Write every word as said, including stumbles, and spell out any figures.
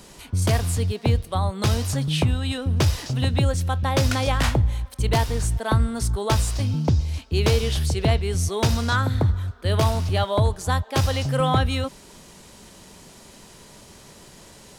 Сердце кипит, волнуется, чую, влюбилась фатальная. В тебя ты странно скуластый и веришь в себя безумно. Ты волк, я волк, закапали кровью.